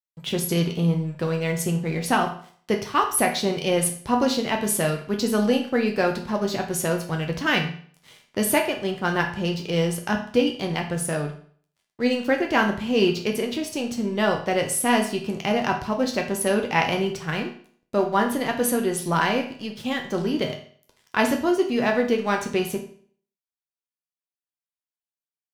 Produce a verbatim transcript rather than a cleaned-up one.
interested in going there and seeing for yourself. The top section is Publish an Episode, which is a link where you go to publish episodes one at a time. The second link on that page is Update an Episode. Reading further down the page, it's interesting to note that it says you can edit a published episode at any time, but once an episode is live, you can't delete it. I suppose if you ever did want to basic